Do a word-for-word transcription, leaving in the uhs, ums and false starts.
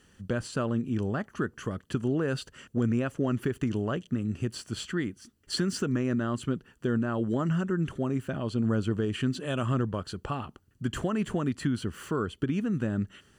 best-selling electric truck to the list when the F one fifty Lightning hits the streets. Since the May announcement, there are now one hundred twenty thousand reservations at one hundred bucks a pop. The twenty twenty-twos are first, but even then,